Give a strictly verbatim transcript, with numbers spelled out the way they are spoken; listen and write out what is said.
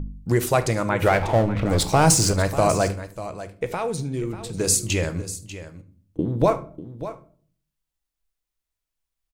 reflecting on my drive home from those classes, and I thought like, I thought like, if I was new to this gym, what, what,